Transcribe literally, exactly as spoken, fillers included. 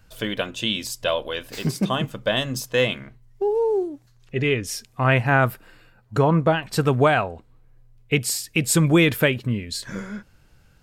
food and cheese dealt with, it's time for Ben's thing. Ooh. It is. I have gone back to the well. It's it's some weird fake news.